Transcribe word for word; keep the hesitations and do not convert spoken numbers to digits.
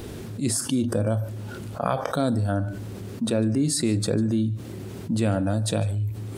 इसकी तरफ आपका ध्यान जल्दी से जल्दी जाना चाहिए।